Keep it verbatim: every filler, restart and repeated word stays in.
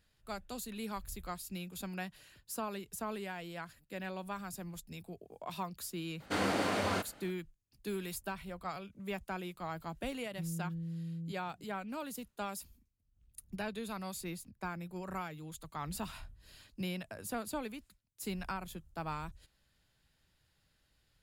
tosi lihaksikas, niin kuin semmoinen sali, salijäijä, kenellä on vähän semmoista niin kuin hanksia, tyylistä, joka viettää liikaa aikaa peli edessä. Mm. Ja, ja ne oli sitten taas, täytyy sanoa siis tämä niinku raajuustokansa, niin se, se oli vitsin ärsyttävää.